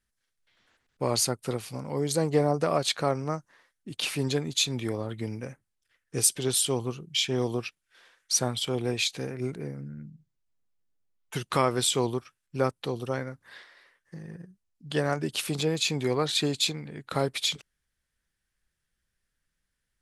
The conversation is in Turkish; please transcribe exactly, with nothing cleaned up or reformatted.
Bağırsak tarafından. O yüzden genelde aç karnına iki fincan için diyorlar günde. Espresso olur, şey olur. Sen söyle işte e, Türk kahvesi olur, latte olur aynen. E, Genelde iki fincan için diyorlar. Şey için, e, kalp için.